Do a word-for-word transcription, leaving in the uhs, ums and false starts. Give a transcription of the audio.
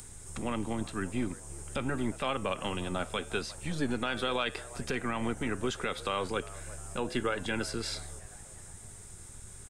The one I'm going to review. I've never even thought about owning a knife like this. Usually the knives I like to take around with me are bushcraft styles like L T Wright Genesis,